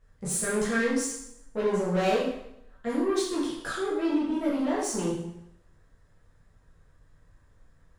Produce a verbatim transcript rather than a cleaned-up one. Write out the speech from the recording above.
And sometimes, when he's away, I almost think it can't really be that he loves me.